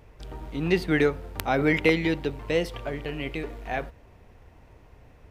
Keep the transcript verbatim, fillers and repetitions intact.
In this video, I will tell you the best alternative app